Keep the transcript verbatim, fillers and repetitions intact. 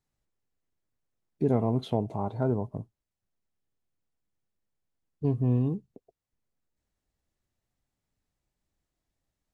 Bir Aralık son tarih. Hadi bakalım. Hı hı.